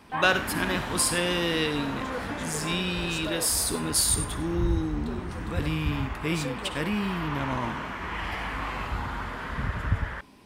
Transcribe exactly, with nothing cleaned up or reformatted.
بر تن حسین زیر سم ستون ولی پیکری نما.